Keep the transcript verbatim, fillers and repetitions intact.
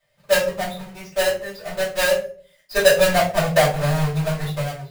close attention to these characters and their growth, so that when that comes back around, you understand